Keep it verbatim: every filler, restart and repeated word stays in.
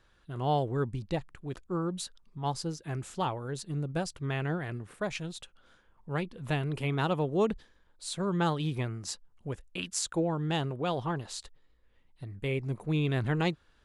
and all were bedecked with herbs, mosses, and flowers in the best manner and freshest. Right then came out of a wood Sir Maleagans, with eight score men well harnessed, and bade the queen and her knight